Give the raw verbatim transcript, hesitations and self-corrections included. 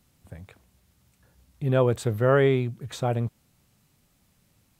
I think. You know, it's a very exciting